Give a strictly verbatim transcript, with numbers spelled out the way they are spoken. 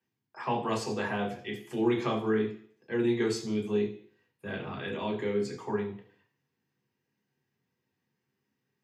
help Russell to have a full recovery, everything goes smoothly, that uh, it all goes according